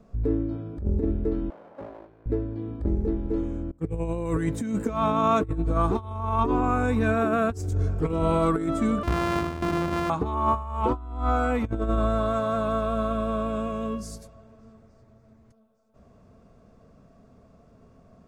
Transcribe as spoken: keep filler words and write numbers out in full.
Glory to God in the highest. Glory to God in the highest.